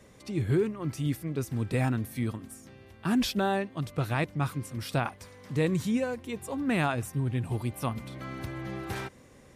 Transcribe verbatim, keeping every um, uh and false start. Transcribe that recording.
Die Höhen und Tiefen des modernen Führens. Anschnallen und bereit machen zum Start. Denn hier geht's um mehr als nur den Horizont.